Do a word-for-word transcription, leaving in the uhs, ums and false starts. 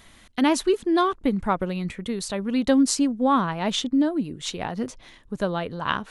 And as we've not been properly introduced, I really don't see why I should know you," she added, with a light laugh.